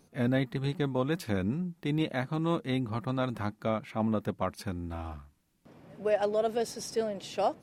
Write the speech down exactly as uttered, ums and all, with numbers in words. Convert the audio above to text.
এনআইটিভিকে বলেছেন তিনি এখনো এই ঘটনার ধাক্কা সামলাতে পারছেন না। Where a lot of us are still in shock.